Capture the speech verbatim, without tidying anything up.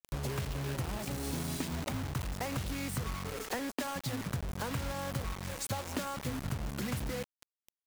And kissing and touching, I'm loving, stop talking, please stay.